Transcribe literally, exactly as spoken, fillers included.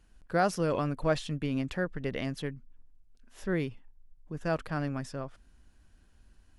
Groslow, on the question being interpreted, answered, "Three, without counting myself."